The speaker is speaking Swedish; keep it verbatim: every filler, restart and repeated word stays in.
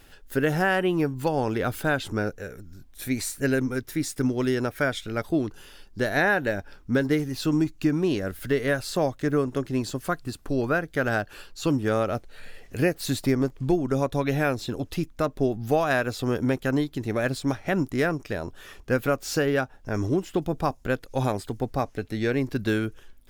För det här är ingen vanlig affärstvist eller tvistemål i en affärsrelation. Det är det, men det är så mycket mer. För det är saker runt omkring som faktiskt påverkar det här, som gör att rättssystemet borde ha tagit hänsyn och tittat på vad är det som är mekaniken till, vad är det som har hänt egentligen. Därför att säga, nej, hon står på pappret och han står på pappret, det gör inte du.